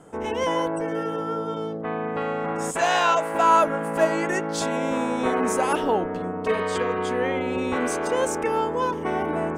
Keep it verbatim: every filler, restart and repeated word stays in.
Head down, sapphire and faded jeans. I hope you get your dreams. Just go ahead.